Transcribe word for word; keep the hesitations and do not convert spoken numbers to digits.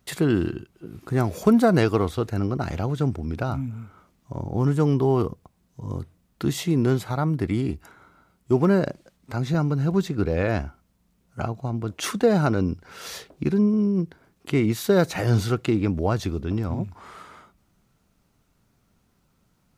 를 그냥 혼자 내걸어서 되는 건 아니라고 저는 봅니다. 음. 어, 어느 정도 어, 뜻이 있는 사람들이 요번에 당신 한번 해보지 그래 라고 한번 추대하는 이런 게 있어야 자연스럽게 이게 모아지거든요. 음.